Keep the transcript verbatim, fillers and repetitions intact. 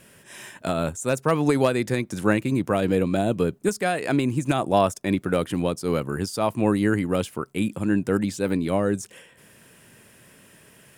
Uh, so that's probably why they tanked his ranking. He probably made him mad. But this guy, I mean, he's not lost any production whatsoever. His sophomore year, he rushed for eight hundred thirty-seven yards.